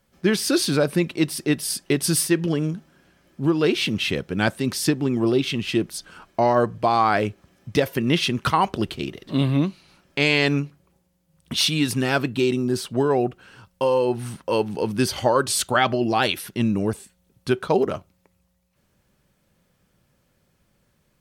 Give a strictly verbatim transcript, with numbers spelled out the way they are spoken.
They're sisters. I think it's it's it's a sibling relationship, and I think sibling relationships are by definition complicated. Mm-hmm. And she is navigating this world of of of this hard scrabble life in North Dakota.